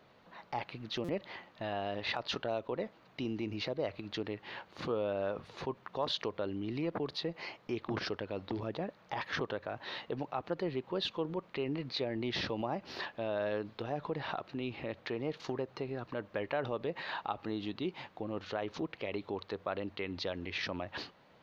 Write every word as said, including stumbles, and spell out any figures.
এক একজনের সাতশো টাকা করে তিন দিন হিসাবে এক একজনের ফুড কস্ট টোটাল মিলিয়ে পড়ছে একুশশো টাকা, দু হাজার একশো টাকা। এবং আপনাদের রিকোয়েস্ট করব ট্রেনের জার্নির সময় দয়া করে আপনি ট্রেনের ফুডের থেকে আপনার বেটার হবে আপনি যদি কোনো ড্রাই ফ্রুট ক্যারি করতে পারেন ট্রেন জার্নির সময়।